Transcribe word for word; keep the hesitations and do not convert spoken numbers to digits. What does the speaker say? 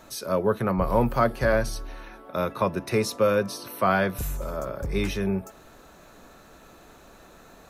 Uh, working on my own podcast uh, called The Taste Buds, five uh, Asian